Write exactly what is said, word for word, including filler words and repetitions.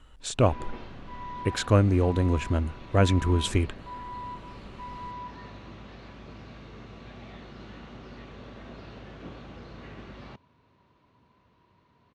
"Stop!" exclaimed the old Englishman, rising to his feet.